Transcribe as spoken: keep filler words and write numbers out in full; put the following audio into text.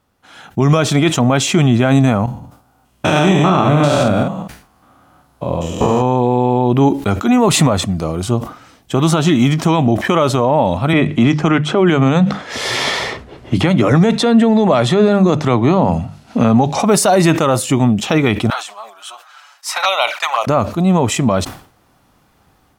물 마시는 게 정말 쉬운 일이 아니네요. 네. 어, 저도 끊임없이 마십니다. 그래서 저도 사실 이 리터가 목표라서 하루에 이 리터를 채우려면은 이게 한 열 몇 잔 정도 마셔야 되는 것 같더라고요. 네, 뭐 컵의 사이즈에 따라서 조금 차이가 있긴 하지만 그래서 생각날 때마다 끊임없이 마시.